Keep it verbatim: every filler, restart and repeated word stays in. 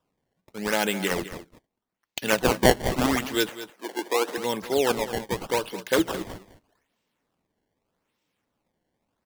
when you're not engaged. And I think that's huge with, with going forward. I think it starts with coaching.